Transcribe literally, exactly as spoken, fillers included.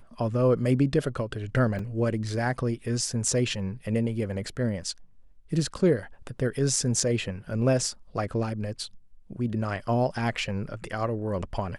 although it may be difficult to determine what exactly is sensation in any given experience. It is clear that there is sensation unless, like Leibniz, we deny all action of the outer world upon it.